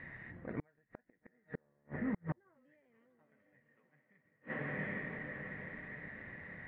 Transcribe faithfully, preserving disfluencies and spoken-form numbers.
Bueno, más despacio, ¿queréis? No, bien.